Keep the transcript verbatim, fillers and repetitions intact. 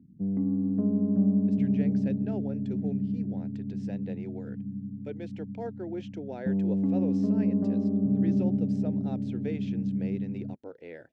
Mister Jenks had no one to whom he wanted to send any word, but Mister Parker wished to wire to a fellow scientist the result of some observations made in the upper air.